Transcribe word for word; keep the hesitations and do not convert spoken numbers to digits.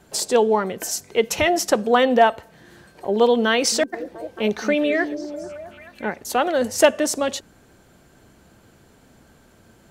Still warm. It's, it tends to blend up a little nicer and creamier. All right, so I'm going to set this much